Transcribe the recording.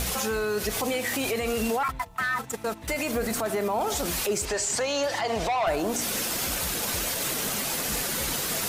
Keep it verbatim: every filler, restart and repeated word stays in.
Je, des premiers cris éléments, c'est terrible du troisième ange. It's the seal and bind.